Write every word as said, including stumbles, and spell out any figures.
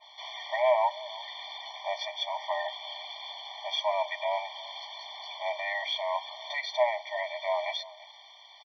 Well, that's it so far. This one will be done in a day or so. It takes time trying to do this.